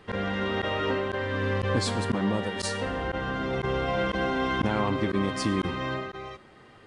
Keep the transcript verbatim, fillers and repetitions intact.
This was my mother's. Now I'm giving it to you.